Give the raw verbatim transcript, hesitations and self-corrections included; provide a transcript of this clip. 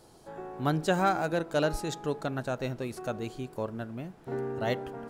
मनचाहा अगर कलर से स्ट्रोक करना चाहते हैं तो इसका देखिए कॉर्नर में राइट